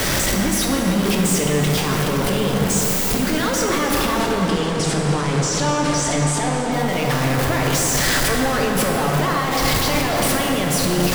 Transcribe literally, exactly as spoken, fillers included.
This would be considered capital gains. You can also have capital gains from buying stocks and selling them at a higher price. For more info about that, check out Finance Week